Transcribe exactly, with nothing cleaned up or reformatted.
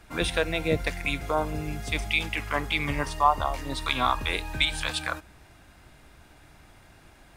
publish करने के तकरीबन फिफ्टीन टू ट्वेंटी मिनट्स बाद आपने इसको यहाँ पे रिफ्रेश कर